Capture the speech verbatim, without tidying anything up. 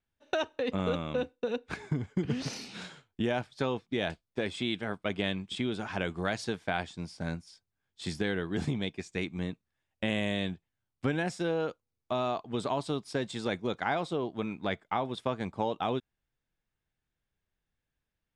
um, yeah. So yeah, she her, again. She was had aggressive fashion sense. She's there to really make a statement. And Vanessa uh, was also said she's like, look, I also when like I was fucking cold, I was.